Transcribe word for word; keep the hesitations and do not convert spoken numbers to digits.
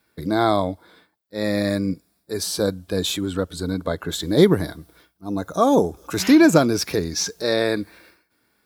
now, and it said that she was represented by Christina Abraham. And I'm like, oh, Christina's on this case. And